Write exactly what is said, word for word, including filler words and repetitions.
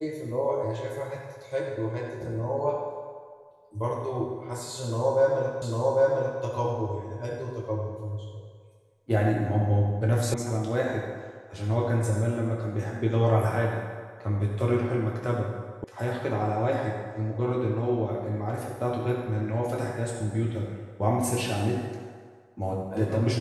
شايف اللي هو هي شايفها حتّة حِقد وحتّة إن هو برضه حاسس إن هو بيعمل إن هو بيعمل التكبُّر، يعني حِقد وتكبُّر في نفس الوقت. يعني ما هو ما هو بنفس مثلًا واحد عشان هو كان زمان لمّا كان بيحب يدوّر على حاجة، كان بيضطر يروح المكتبة، هيحقد على واحد لمجرد إن هو المعرفة بتاعته جات من إن هو فتح جهاز كمبيوتر وعمل search على النت؟ ما هو د ده مش